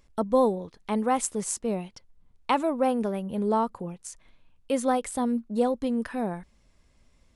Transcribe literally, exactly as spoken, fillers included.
A bold and restless spirit, ever wrangling in law courts, is like some yelping cur